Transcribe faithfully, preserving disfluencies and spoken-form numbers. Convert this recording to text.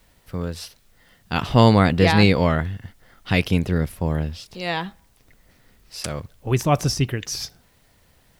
If it was at home or at Disney yeah. or hiking through a forest. Yeah. So always lots of secrets.